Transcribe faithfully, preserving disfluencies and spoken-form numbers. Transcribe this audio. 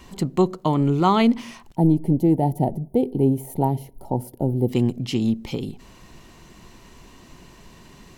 to book online, and you can do that at bit.ly slash cost of living GP.